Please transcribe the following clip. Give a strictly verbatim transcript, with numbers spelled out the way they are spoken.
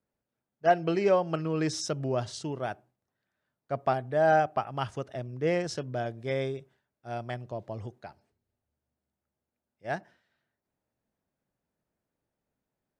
Dan beliau menulis sebuah surat kepada Pak Mahfud M D sebagai uh, Menko Polhukam. Ya.